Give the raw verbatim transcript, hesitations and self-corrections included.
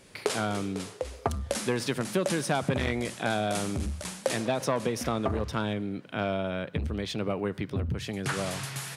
um, there's different filters happening, um, and that's all based on the real-time uh, information about where people are pushing as well.